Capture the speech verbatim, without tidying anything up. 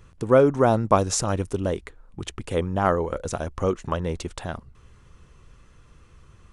The road ran by the side of the lake, which became narrower as I approached my native town.